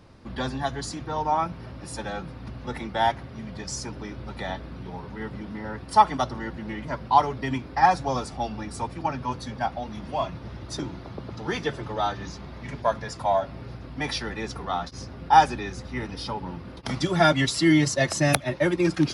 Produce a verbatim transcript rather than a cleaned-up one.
who doesn't have their seatbelt on, instead of looking back, you just simply look at your rear view mirror. Talking about the rear view mirror, you have auto dimming as well as home link. So if you want to go to not only one, two, three different garages, you can park this car. Make sure it is garaged as it is here in the showroom. You do have your Sirius X M, and everything is controlled